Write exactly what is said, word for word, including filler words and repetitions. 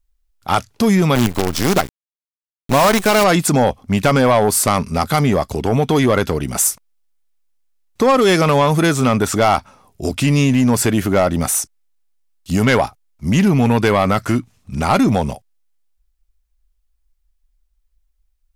あっという間にごじゅうだい。周りからはいつも見た目はおっさん、中身は子供と言われております。とある映画のワンフレーズなんですが、お気に入りのセリフがあります。夢は見るものではなく、なるもの。